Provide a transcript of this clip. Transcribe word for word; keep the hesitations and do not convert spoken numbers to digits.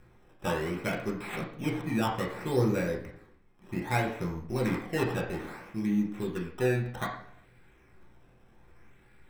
Sorry, got good whiskey off a sore leg. He had some bloody horse up his sleeve for the gold cup.